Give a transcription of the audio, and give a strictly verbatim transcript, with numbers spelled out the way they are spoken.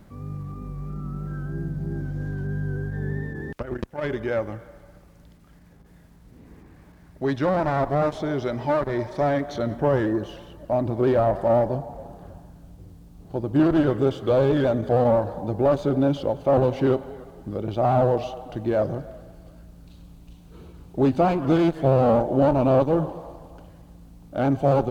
May we pray together. We join our voices in hearty thanks and praise unto Thee, our Father, for the beauty of this day and for the blessedness of fellowship that is ours together. We thank Thee for one another and for the